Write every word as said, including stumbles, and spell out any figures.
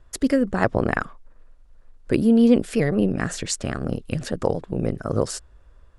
Speak of the Bible now. But you needn't fear me, Master Stanley, answered the old woman a little